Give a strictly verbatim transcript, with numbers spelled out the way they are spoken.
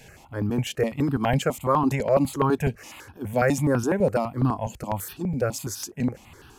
ein Mensch, der in Gemeinschaft war. Und die Ordensleute weisen ja selber da immer auch darauf hin, dass es im